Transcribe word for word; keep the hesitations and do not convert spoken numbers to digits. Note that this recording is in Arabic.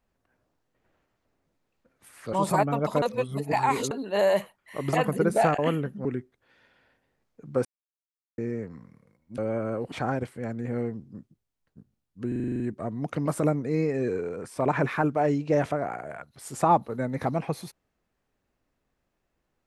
ما هو فصوص ساعات ما المعلقة بتاخدها بتبقى والزبدة. عشان آه، بالظبط كنت خزن لسه بقى. هقول لك بقولك بس آه، مش عارف يعني هو بيبقى ممكن مثلا ايه آه، صلاح الحال بقى يجي فجأة، بس صعب يعني كمان حسوس